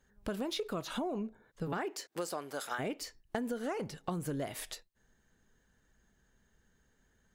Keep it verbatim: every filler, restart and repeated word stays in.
But when she got home, the white was on the right and the red on the left.